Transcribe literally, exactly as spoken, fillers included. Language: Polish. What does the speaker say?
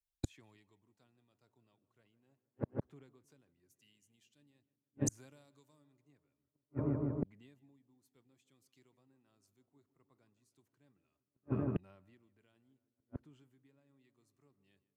się o jego brutalnym ataku na Ukrainę, którego celem jest jej zniszczenie, zareagowałem gniewem. Gniew mój był z pewnością skierowany na zwykłych propagandzistów Kremla, na wielu drani, którzy wybielają jego zbrodnie